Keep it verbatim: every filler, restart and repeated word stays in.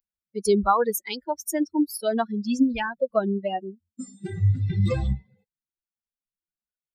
Mit dem Bau des Einkaufszentrums soll noch in diesem Jahr begonnen werden.